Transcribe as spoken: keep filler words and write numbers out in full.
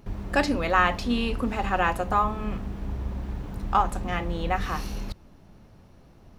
ก็ถึงเวลาที่คุณแพรธาราจะต้องออกจากงานนี้นะคะ